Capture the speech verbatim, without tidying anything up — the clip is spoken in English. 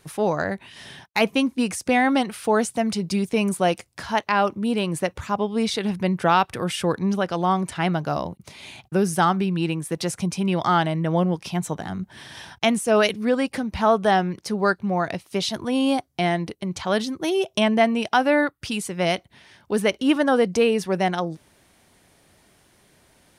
before. I think the experiment forced them to do things like cut out meetings that probably should have been dropped or shortened like a long time ago. Those zombie meetings that just continue on and no one will cancel them. And so it really compelled them to work more efficiently and intelligently. And then the other piece of it was that even though the days were then a